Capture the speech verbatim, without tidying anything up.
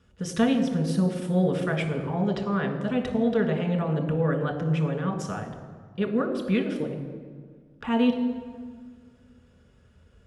The study has been so full of freshmen all the time that I told her to hang it on the door and let them join outside. It works beautifully. Patty,